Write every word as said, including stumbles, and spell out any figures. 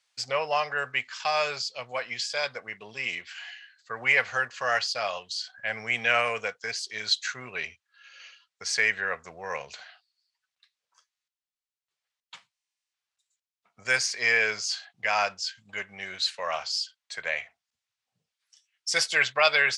is no longer because of what you said that we believe, for we have heard for ourselves, and we know that this is truly the Savior of the world. This is God's good news for us today. Sisters, brothers,